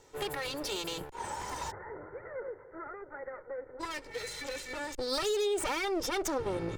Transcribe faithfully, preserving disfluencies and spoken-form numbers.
The Green Genie. Ladies and gentlemen,